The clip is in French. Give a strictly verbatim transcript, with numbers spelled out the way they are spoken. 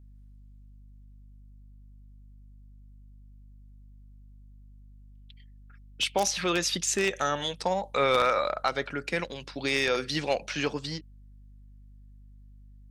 Je pense qu'il faudrait se fixer un montant euh, avec lequel on pourrait euh, vivre en plusieurs vies